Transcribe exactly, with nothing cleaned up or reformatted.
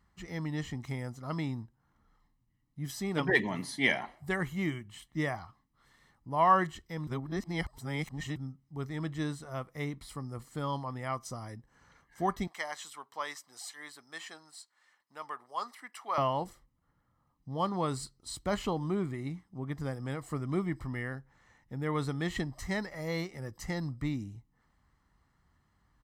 ammunition cans, and I mean, you've seen the them. The big ones, yeah. They're huge, yeah. Large, and with images of apes from the film on the outside. fourteen caches were placed in a series of missions numbered one through twelve. One was special movie. We'll get to that in a minute for the movie premiere. And there was a mission ten A and a ten B.